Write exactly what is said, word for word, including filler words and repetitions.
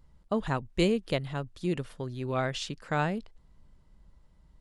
"Oh, how big and how beautiful you are!" she cried.